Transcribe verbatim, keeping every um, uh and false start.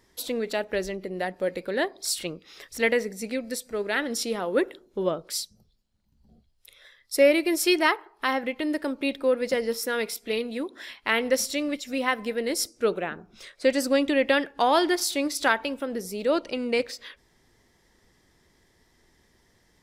string which are present in that particular string. So let us execute this program and see how it works. So here you can see that I have written the complete code which I just now explained you, and the string which we have given is program. So it is going to return all the strings starting from the zeroth index